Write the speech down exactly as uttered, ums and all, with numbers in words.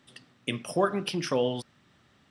important controls